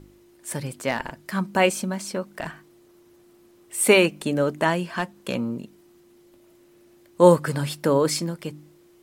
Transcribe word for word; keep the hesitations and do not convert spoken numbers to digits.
それじゃあ乾杯しましょうか。世紀の大発見に多くの人を押しのけ